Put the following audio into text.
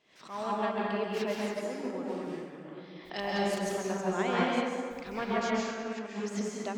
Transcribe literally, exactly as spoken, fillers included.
Frauen dann gegebenenfalls sich unwohl fühlen. Äh, dass dass man das weiß, kann man ja schon schon 'n bisschen